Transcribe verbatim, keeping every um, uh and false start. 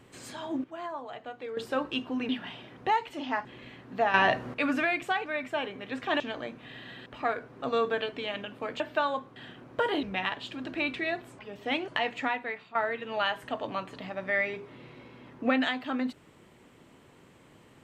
so well. I thought they were so equally. Anyway, back to half that it was very exciting, very exciting. They just kind of unfortunately part a little bit at the end, unfortunately. It fell, but it matched with the Patriots. Your thing. I've tried very hard in the last couple of months to have a very, when I come into